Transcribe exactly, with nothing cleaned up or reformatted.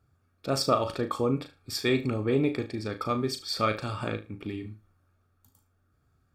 Das war auch der Grund, weswegen nur wenige dieser Kombis bis heute erhalten blieben.